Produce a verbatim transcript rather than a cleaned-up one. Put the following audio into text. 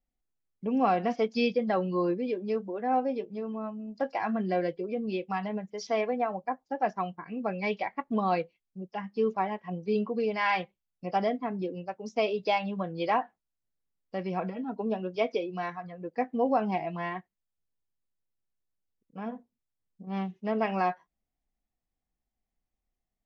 Đúng rồi, nó sẽ chia trên đầu người, ví dụ như bữa đó, ví dụ như um, tất cả mình đều là chủ doanh nghiệp mà, nên mình sẽ share với nhau một cách rất là sòng phẳng, và ngay cả khách mời người ta chưa phải là thành viên của bê en i, người ta đến tham dự người ta cũng share y chang như mình vậy đó. Tại vì họ đến họ cũng nhận được giá trị mà, họ nhận được các mối quan hệ mà. Đó. Ừ. Nên rằng là